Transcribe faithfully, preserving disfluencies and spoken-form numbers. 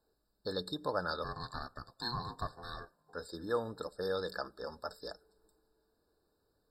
El equipo ganador recibió un trofeo de campeón parcial.